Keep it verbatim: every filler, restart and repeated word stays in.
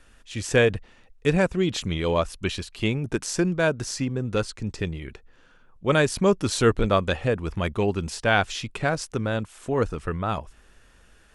She said, "It hath reached me, O auspicious king, that Sinbad the seaman thus continued. When I smote the serpent on the head with my golden staff, she cast the man forth of her mouth.